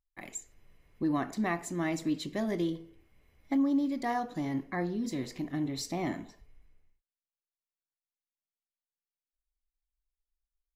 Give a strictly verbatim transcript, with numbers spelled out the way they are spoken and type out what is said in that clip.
We want to maximize reachability, and we need a dial plan our users can understand.